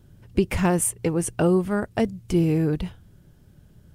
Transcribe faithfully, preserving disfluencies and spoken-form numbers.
because it was over a dude.